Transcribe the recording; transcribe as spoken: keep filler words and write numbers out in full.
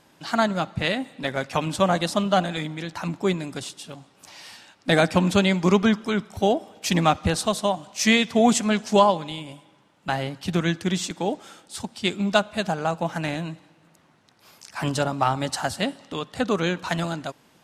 하나님 앞에 내가 겸손하게 선다는 의미를 담고 있는 것이죠. 내가 겸손히 무릎을 꿇고 주님 앞에 서서 주의 도우심을 구하오니 나의 기도를 들으시고 속히 응답해 달라고 하는 간절한 마음의 자세 또 태도를 반영한다고